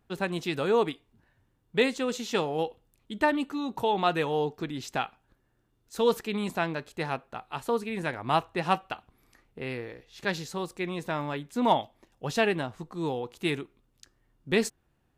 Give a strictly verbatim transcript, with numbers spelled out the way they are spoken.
じゅうさんにち土曜日、米朝師匠を伊丹空港までお送りした宗介兄さんが来てはった、あ、宗介兄さんが待ってはった。えー、しかし宗介兄さんはいつもおしゃれな服を着ている。ベスト